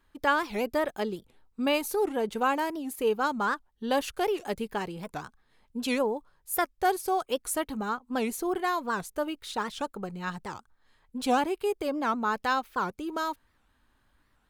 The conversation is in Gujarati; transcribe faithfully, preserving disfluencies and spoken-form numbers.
પિતા હૈદર અલી મૈસૂર રજવાડાની સેવામાં લશ્કરી અધિકારી હતા, જેઓ સત્તરસો એકસઠમાં મૈસૂરના વાસ્તવિક શાસક બન્યા હતા, જ્યારે કે તેમના માતા ફાતિમા